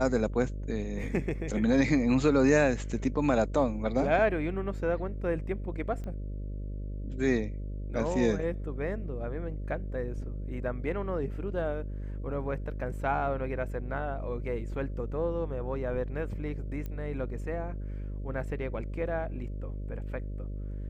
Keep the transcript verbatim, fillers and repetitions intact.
te la puedes eh, terminar en un solo día, este tipo maratón, ¿verdad? Claro, y uno no se da cuenta del tiempo que pasa. Sí, no, así es. Es estupendo, a mí me encanta eso. Y también uno disfruta, uno puede estar cansado, no quiere hacer nada, ok, suelto todo, me voy a ver Netflix, Disney, lo que sea, una serie cualquiera, listo, perfecto.